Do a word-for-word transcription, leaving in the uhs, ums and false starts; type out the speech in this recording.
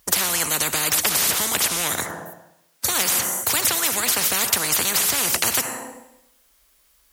Italian leather bags, and so much more. Plus, Quince only works with factories that use safe, ethical...